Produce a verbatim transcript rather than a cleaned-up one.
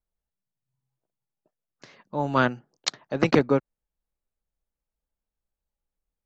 Oh man, I think I got